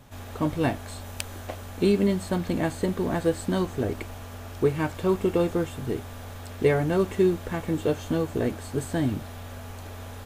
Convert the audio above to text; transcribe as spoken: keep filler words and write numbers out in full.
complex. Even in something as simple as a snowflake, we have total diversity. There are no two patterns of snowflakes the same.